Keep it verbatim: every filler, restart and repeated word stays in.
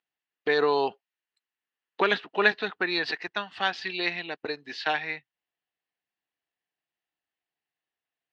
Pero, ¿cuál es tu cuál es tu experiencia? ¿Qué tan fácil es el aprendizaje